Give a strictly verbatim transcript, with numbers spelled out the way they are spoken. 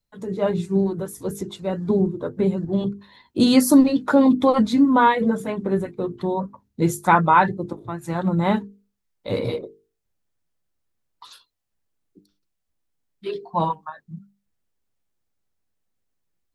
de ajuda, se você tiver dúvida, pergunta. E isso me encantou demais nessa empresa que eu tô, nesse trabalho que eu tô fazendo, né? É, de como?